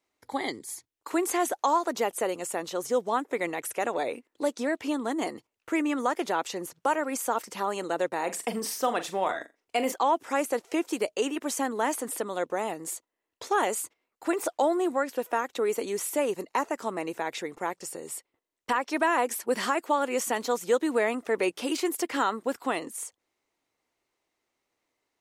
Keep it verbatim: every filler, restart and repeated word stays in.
Quince. Quince has all the jet-setting essentials you'll want for your next getaway, like European linen, premium luggage options, buttery soft Italian leather bags, and so much more. And is all priced at fifty to eighty percent less than similar brands. Plus, Quince only works with factories that use safe and ethical manufacturing practices. Pack your bags with high-quality essentials you'll be wearing for vacations to come with Quince.